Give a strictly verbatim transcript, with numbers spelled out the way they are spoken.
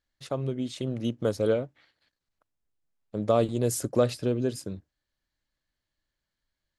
akşam da bir içeyim deyip mesela hani daha yine sıklaştırabilirsin.